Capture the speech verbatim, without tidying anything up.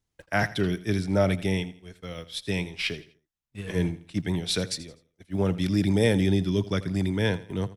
actor, it is not a game with uh, staying in shape yeah. and keeping your sexy up. If you want to be a leading man, you need to look like a leading man, you know?